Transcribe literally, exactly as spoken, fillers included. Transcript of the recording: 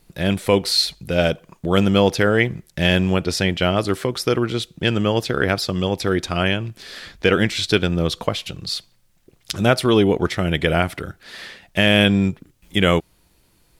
and folks that were in the military and went to Saint John's, or folks that were just in the military, have some military tie-in, that are interested in those questions. And that's really what we're trying to get after. And, you know,